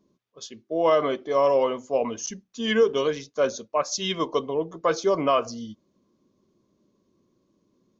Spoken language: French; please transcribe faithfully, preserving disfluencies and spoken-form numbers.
Ces poèmes étaient alors une forme subtile de résistance passive contre l'occupation nazie.